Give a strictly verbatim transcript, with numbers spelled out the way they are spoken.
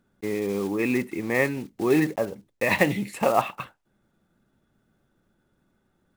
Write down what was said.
إيه، وقلة إيمان وقلة أدب يعني بصراحة.